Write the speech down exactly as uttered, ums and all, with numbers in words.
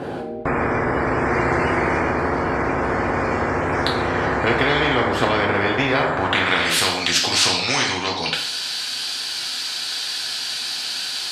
El Kremlin lo acusaba de rebeldía. Putin realizó un discurso muy duro contra